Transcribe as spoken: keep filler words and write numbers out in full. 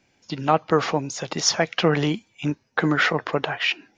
did not perform satisfactorily in commercial production.